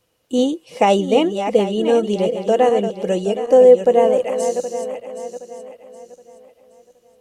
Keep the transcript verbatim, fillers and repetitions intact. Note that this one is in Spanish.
Y Hayden devino directora del proyecto de praderas.